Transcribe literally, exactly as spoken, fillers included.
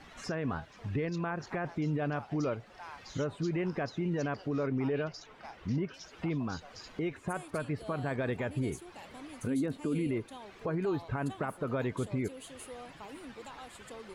सयमा डेनमार्कका तीनजना पुलर र स्विडेनका तीनजना पुलर मिलेर मिक्स टिममा एकसाथ प्रतिस्पर्धा गरेका थिए र यस टोलीले पहिलो स्थान प्राप्त गरेको थियो।